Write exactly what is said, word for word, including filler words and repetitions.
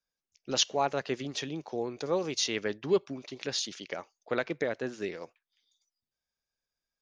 La squadra che vince l'incontro riceve due punti in classifica, quella che perde zero.